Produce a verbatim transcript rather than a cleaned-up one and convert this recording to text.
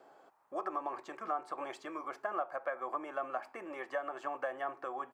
Wood Mamang Chintu Lan Tsugning Chimugurstan La Papa Gomi Lam Lastin Nirjan Jong Danyam to